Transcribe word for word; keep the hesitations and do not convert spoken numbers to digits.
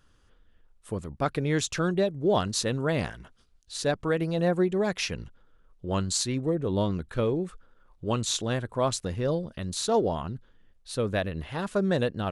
For the Buccaneers turned at once and ran, separating in every direction, one seaward along the cove, one slant across the hill, and so on, so that in half a minute not